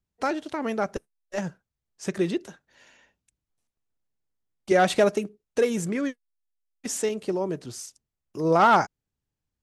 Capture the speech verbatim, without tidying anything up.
metade do tamanho da Terra. Você acredita? Que eu acho que ela tem três mil e cem quilômetros. Lá